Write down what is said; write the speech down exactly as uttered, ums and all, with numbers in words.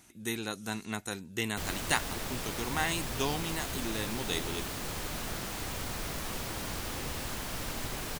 della denatalità, appunto, che ormai domina il modello del